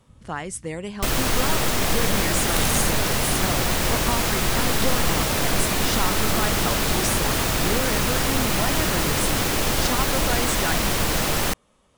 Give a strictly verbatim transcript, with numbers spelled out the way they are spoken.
Shopify's there to help you grow. Giving yourself so or offering outdoor outlets, Shopify helps you sell wherever and whatever you sell. Shopify's got you.